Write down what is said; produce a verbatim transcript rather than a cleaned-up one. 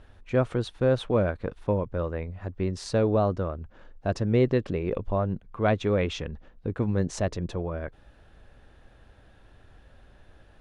Joffre's first work at fort building had been so well done that immediately upon graduation the government set him to work.